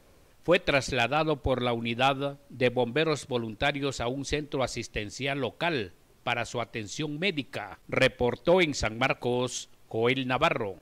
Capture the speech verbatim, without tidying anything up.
Fue trasladado por la unidad de bomberos voluntarios a un centro asistencial local para su atención médica, reportó en San Marcos Joel Navarro.